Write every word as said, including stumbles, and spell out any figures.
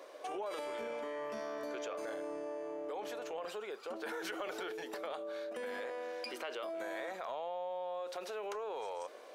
좋아하는 소리예요. 그렇죠. 네. 명업 씨도 좋아하는 소리겠죠? 제가 좋아하는 소리니까. 네. 비슷하죠. 네. 어 전체적으로